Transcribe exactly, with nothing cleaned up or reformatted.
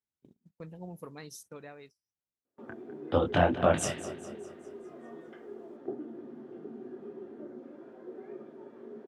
Cuentan como en forma de historia a veces. Total, parce.